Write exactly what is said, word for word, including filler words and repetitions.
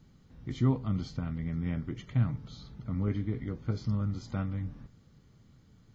It's your understanding in the end which counts. And where do you get your personal understanding?